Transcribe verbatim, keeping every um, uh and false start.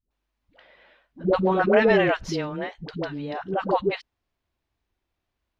Dopo una breve relazione, tuttavia, la coppia